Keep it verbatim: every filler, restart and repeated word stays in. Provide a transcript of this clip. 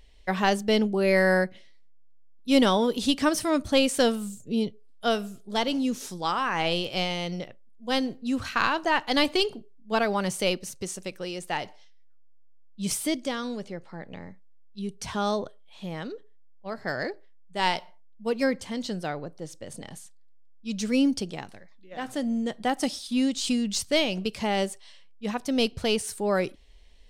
your husband where, you know, he comes from a place of, you know, of letting you fly. And when you have that, and I think what I want to say specifically is that you sit down with your partner, you tell him or her that what your intentions are with this business. You dream together. Yeah. That's a, that's a huge, huge thing, because you have to make place for